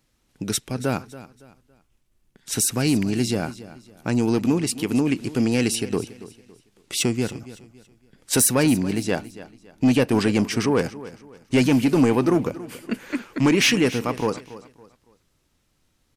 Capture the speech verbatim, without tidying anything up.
Господа, со своим нельзя. Они улыбнулись, кивнули и поменялись едой. Все верно. Со своим нельзя. Но я-то уже ем чужое. Я ем еду моего друга. Мы решили этот вопрос.